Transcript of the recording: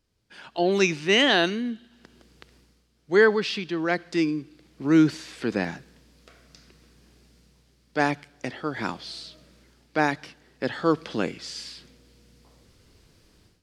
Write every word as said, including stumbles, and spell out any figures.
Only then, where was she directing Ruth for that? Back at her house, back at her place.